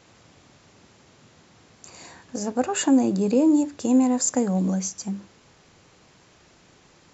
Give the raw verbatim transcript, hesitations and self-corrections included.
заброшенные деревни в кемеровской области